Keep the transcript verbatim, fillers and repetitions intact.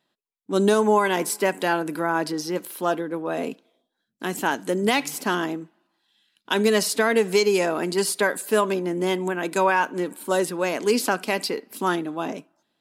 Well, no more, and I'd stepped out of the garage as if fluttered away. I thought, the next time, I'm going to start a video and just start filming, and then when I go out and it flies away, at least I'll catch it flying away.